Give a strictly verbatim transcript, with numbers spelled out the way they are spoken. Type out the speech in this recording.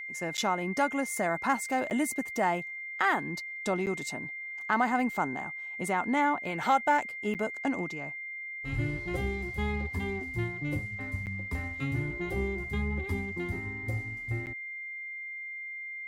of Charlene Douglas, Sarah Pascoe, Elizabeth Day and Dolly Alderton. Am I Having Fun Now? Is out now in hardback, ebook and audio.